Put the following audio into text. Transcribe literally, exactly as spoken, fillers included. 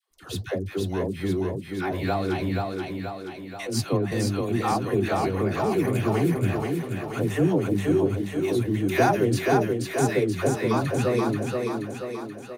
perspectives, worldview, ideology, ideology, and so, and so, and so, but then what we do is we gather together to say,